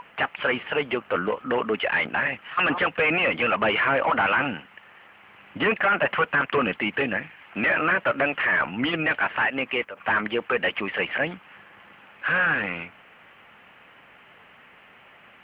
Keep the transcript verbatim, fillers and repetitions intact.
จับใส่ใส่ยกตัวโลโลโดยจะไอ้ได้มันจังเป็นเนี่ยยังละใบหายอ้อดาลันยังการแต่ช่วยตามตัวหน่อยตีตัวไหนเนี่ยน่าตัดดังถามมีเนี่ยกระสายเนี่ยเกตัดตามเยอะไปได้ช่วยใส่ใส่ให้